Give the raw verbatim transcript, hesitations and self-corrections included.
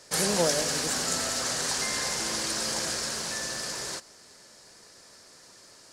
된 거예요.